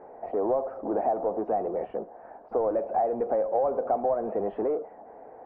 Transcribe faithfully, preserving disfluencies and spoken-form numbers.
She works with the help of this animation. So let's identify all the components initially.